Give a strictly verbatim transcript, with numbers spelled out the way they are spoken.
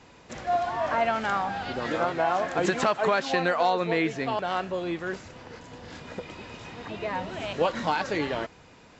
I don't know. You don't know? You don't know? It's are a you, tough question. They're all amazing. Non-believers? I guess. What class are you going?